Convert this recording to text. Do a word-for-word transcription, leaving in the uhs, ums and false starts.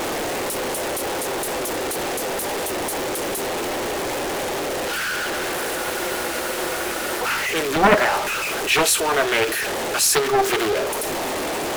In your app, just want to make a single video.